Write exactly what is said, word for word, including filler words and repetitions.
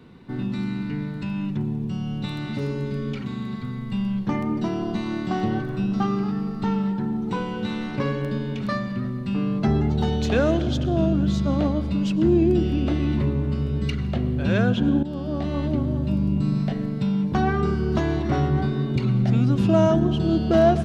Tell the story soft and sweet as you walk through the flowers with barefoot